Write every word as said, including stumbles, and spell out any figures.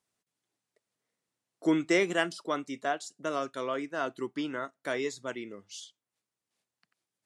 Conté grans quantitats de l'alcaloide atropina que és verinós.